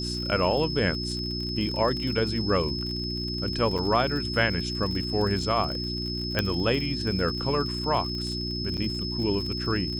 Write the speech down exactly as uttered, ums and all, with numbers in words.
at all events, he argued as he rode, until the riders vanished from before his eyes, and the ladies in their colored frocks beneath the cool of the trees.